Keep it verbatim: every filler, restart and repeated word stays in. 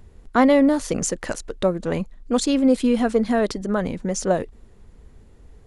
"I know nothing," said Cuthbert doggedly, "not even if you have inherited the money of Miss Loach."